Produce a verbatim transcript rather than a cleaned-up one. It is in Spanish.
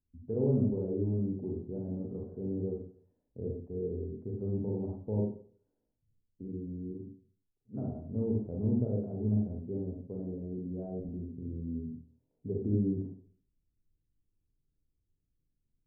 Pero bueno, por ahí uno incursiona en otros géneros este, que son un poco más pop y nada, me gusta, me gustan algunas canciones, ponele de Billie Eilish y de Pink.